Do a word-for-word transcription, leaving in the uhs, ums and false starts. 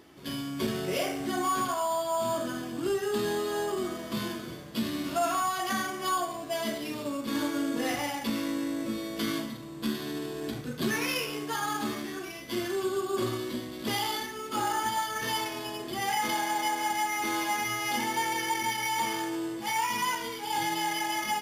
It's the morning blue. Lord, I know that you're coming back. But please don't do you do send more angels.